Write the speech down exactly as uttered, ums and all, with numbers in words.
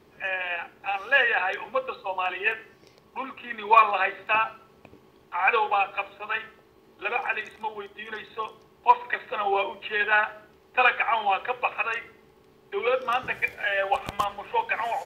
aan leeyahay ummadda Soomaaliyeed dhulkiini waa la haystaa cadow baa qabsaday laba cadow isma weydiinayso qof kastana waa u jeedaa tala gacan waa ka baxday dawlad maanta wax maamusho gacan